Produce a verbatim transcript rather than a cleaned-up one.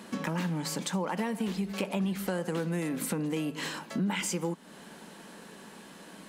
glamorous at all. I don't think you could get any further removed from the massive